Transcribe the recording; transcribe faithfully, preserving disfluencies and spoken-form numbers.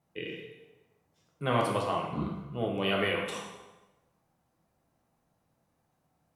えー、長妻さんのもうやめようと。